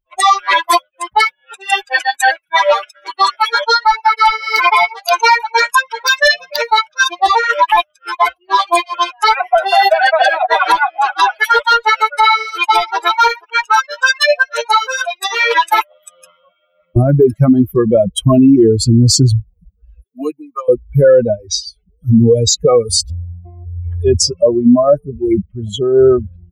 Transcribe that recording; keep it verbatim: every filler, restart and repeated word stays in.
I've been coming for about twenty years, and this is Wooden Boat Paradise on the West Coast. It's a remarkably preserved